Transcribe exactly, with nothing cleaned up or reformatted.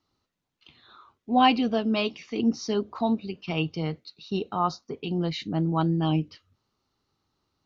“Why do they make things so complicated?” he asked the Englishman one night.